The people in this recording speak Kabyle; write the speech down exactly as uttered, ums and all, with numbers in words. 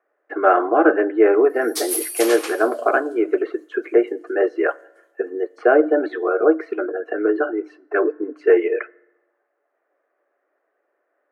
Tmeɛmer d amyaru d amdan yefkan azal ameqqran i yidles d tutlayt n tmaziɣt. D netta i d amezwaru i yeslemden tamaziɣt di tesdawit n Lezzayer.